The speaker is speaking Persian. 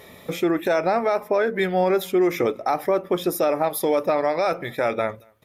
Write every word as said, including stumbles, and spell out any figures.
شروع کردم و فایل بیمورد شروع شد. افراد پشت سر هم صحبتم را قطع می‌کردند.